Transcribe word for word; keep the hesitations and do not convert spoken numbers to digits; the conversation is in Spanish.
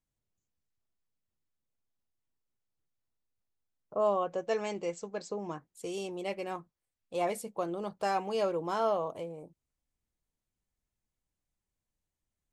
Oh, totalmente, súper suma. Sí, mira que no. Y a veces cuando uno está muy abrumado, eh,